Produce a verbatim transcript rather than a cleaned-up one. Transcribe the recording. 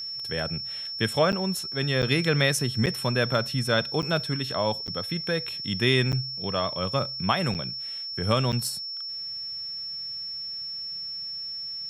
werden. Wir freuen uns, wenn ihr regelmäßig mit von der Partie seid und natürlich auch über Feedback, Ideen oder eure Meinungen. Wir hören uns